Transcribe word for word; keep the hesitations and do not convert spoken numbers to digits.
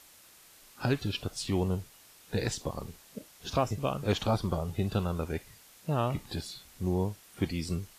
Haltestationen der S-Bahn. Straßenbahn. Äh, Straßenbahn hintereinander weg. Ja. Gibt es nur für diesen